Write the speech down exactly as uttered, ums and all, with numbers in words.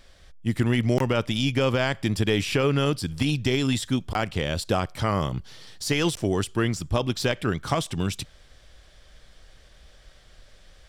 You can read more about the eGov Act in today's show notes at the daily scoop podcast dot com. Salesforce brings the public sector and customers together.